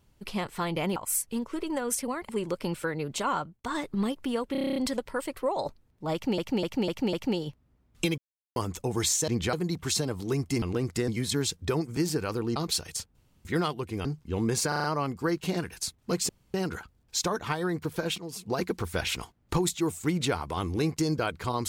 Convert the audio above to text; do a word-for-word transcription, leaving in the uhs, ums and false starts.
you can't find any else, including those who aren't really looking for a new job, but might be open to the perfect role, like me, like me, like me, like me, like me. In a month, over seventy percent of LinkedIn LinkedIn users don't visit other leading job sites. If you're not looking on, you'll miss out on great candidates like Sandra. Start hiring professionals like a professional. Post your free job on linkedin dot com